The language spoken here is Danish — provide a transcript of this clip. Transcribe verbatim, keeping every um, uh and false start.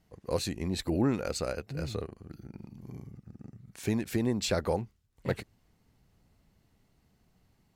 også inde i skolen, altså at mm. altså, finde, finde en jargon. Man kan